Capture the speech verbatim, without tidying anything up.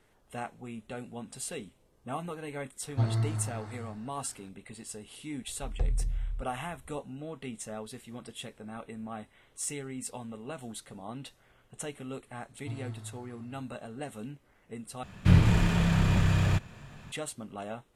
that we don't want to see. Now, I'm not going to go into too much detail here on masking because it's a huge subject, but I have got more details if you want to check them out in my series on the levels command. To take a look at video tutorial number eleven entitled Adjustment Layer